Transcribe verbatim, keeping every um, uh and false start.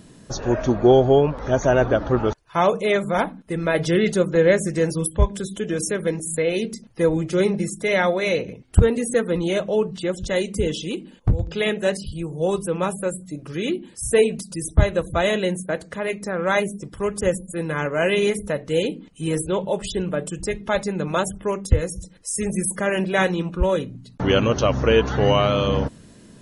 To go home, that's another problem. However, the majority of the residents who spoke to Studio seven said they will join the stay away. twenty-seven-year-old Jeff Chaiteji, who claimed that he holds a master's degree, said despite the violence that characterized the protests in Harare yesterday, he has no option but to take part in the mass protest since he's currently unemployed. We are not afraid for uh,